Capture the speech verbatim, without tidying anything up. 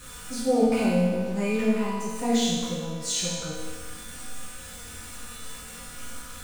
As walk in, lay your hands affectionately on his shoulder.